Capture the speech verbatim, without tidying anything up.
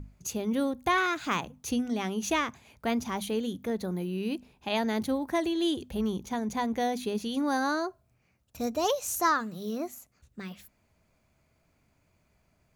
潜入大海清凉一下，观察水里各种的鱼，还要拿出乌克丽丽陪你唱唱歌学习英文哦。Today's song is My